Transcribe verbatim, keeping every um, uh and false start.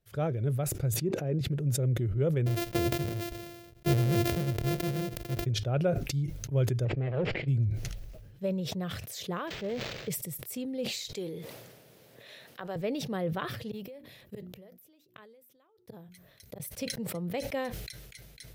Frage, ne? Was passiert eigentlich mit unserem Gehör, wenn den Stadler, die wollte das mal rauskriegen. Wenn ich nachts schlafe, ist es ziemlich still. Aber wenn ich mal wach liege, wird plötzlich alles lauter. Das Ticken vom Wecker,